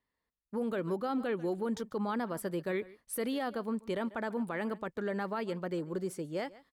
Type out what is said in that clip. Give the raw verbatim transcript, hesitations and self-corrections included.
உங்கள் முகாம்கள் ஒவ்வொன்றுக்குமான வசதிகள் சரியாகவும் திறம்படவும் வழங்கப்பட்டுள்ளனவா என்பதை உறுதிசெய்ய